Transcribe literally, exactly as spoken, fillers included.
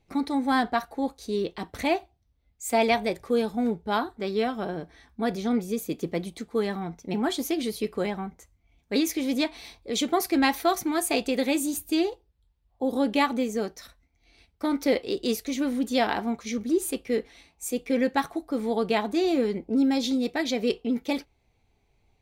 quand on voit un parcours qui est après, ça a l'air d'être cohérent ou pas. D'ailleurs, euh, moi, des gens me disaient que c'était pas du tout cohérente. Mais moi, je sais que je suis cohérente. Vous voyez ce que je veux dire? Je pense que ma force, moi, ça a été de résister au regard des autres. Quand, et, et ce que je veux vous dire avant que j'oublie, c'est que, c'est que le parcours que vous regardez, euh, n'imaginez pas que j'avais une quelconque